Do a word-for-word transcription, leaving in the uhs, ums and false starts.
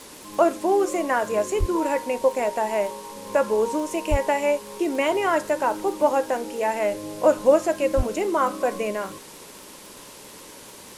और वो उसे नादिया से दूर हटने को कहता है। तब ओज़ू उसे कहता है कि मैंने आज तक आपको बहुत तंग किया है और हो सके तो मुझे माफ कर देना।